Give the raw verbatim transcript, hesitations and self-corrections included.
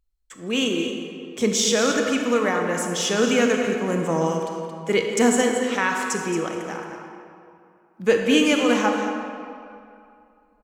we can show the people around us and show the other people involved that it doesn't have to be like that. But being able to have